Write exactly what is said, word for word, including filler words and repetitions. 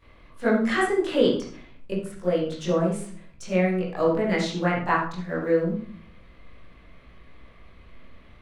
"From Cousin Kate!" exclaimed Joyce, tearing it open as she went back to her room.